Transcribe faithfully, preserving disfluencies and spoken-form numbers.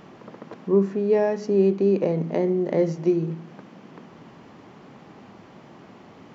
Rufiyaa C A D and N Z D